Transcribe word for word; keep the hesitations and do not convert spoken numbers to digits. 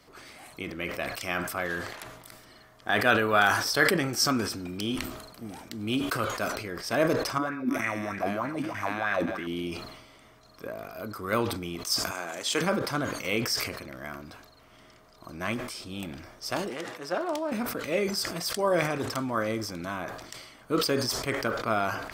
Need to make that campfire. I got to uh, start getting some of this meat meat cooked up here, because I have a ton, and I only had the, the grilled meats. Uh, I should have a ton of eggs kicking around. Oh, nineteen. Is that it? Is that all I have for eggs? I swore I had a ton more eggs than that. Oops, I just picked up uh,